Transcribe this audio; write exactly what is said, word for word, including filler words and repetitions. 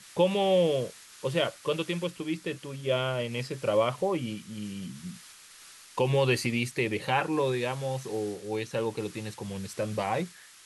¿Cómo, o sea, cuánto tiempo estuviste tú ya en ese trabajo y, y cómo decidiste dejarlo, digamos, o, o es algo que lo tienes como en stand-by?